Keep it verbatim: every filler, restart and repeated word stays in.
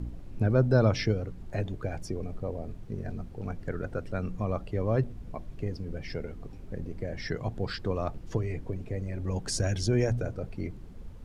Ne vedd el, a sör edukációnak, ha van ilyen, akkor megkerülhetetlen alakja vagy. A kézműves sörök egyik első apostola, folyékony kenyér blog szerzője, tehát aki